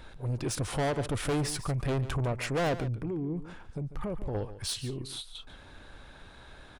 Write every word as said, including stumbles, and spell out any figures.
When it is the fault of the face to contain too much red and blue, then purple is used.